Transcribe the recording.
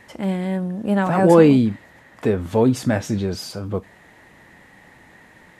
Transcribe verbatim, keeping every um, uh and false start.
Um, you know, Is that why to... the voice messages have